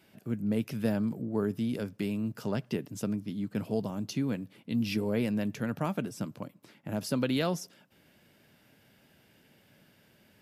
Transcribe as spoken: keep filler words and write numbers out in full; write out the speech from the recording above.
would make them worthy of being collected and something that you can hold on to and enjoy and then turn a profit at some point and have somebody else